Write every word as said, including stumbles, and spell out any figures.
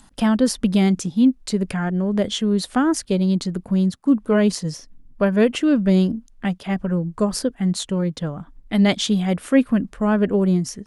Countess began to hint to the Cardinal that she was fast getting into the Queen's good graces by virtue of being a capital gossip and storyteller, and that she had frequent private audiences